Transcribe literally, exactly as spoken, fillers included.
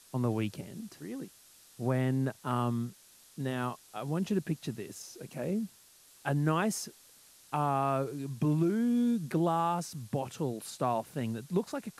on the weekend. Really? When, um, now, I want you to picture this, okay? A nice uh, blue glass bottle style thing that looks like a